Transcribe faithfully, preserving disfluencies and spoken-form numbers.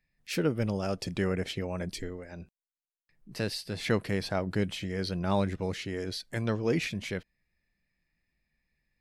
should have been allowed to do it if she wanted to, and just to showcase how good she is and knowledgeable she is in the relationship.